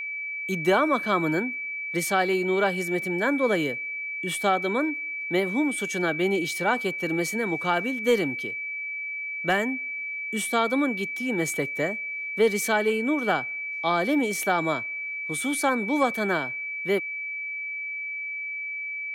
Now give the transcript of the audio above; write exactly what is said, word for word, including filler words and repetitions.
İddia makamının Risale-i Nur'a hizmetimden dolayı üstadımın mevhum suçuna beni iştirak ettirmesine mukabil derim ki, ben üstadımın gittiği meslekte ve Risale-i Nur'la alemi İslam'a, hususan bu vatana ve